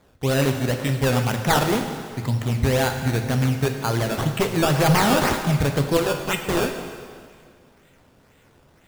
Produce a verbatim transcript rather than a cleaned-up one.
pueda elegir a quién pueda marcarle y con quién pueda directamente hablar. Así que las llamadas en protocolo I P